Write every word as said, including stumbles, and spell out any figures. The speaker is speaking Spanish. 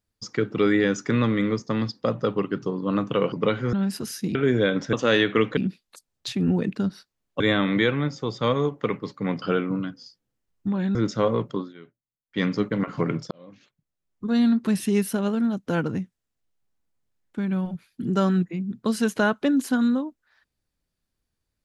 Es que otro día, es que en domingo está más pata porque todos van a trabajar. Trajes, No, eso sí. lo ideal. O sea, yo creo que Chingüetos. sería un viernes o sábado, pero pues como trabajar el lunes. Bueno, El sábado, pues yo pienso que mejor el sábado. bueno, pues sí, sábado en la tarde. Pero, ¿dónde? O sea, estaba pensando